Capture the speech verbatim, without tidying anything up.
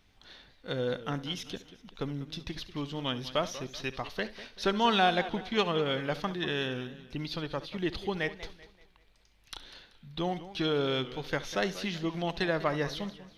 euh, un disque, comme une petite explosion dans l'espace, c'est parfait. Seulement la, la coupure, euh, la fin d'émission des particules est trop nette. Donc euh, pour faire ça, ici je vais augmenter la variation